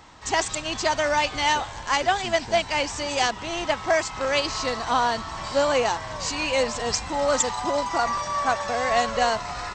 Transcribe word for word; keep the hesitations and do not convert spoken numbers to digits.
Testing each other right now. I don't even think I see a bead of perspiration on Lilia. She is as cool as a cool cup, cupper, and uh,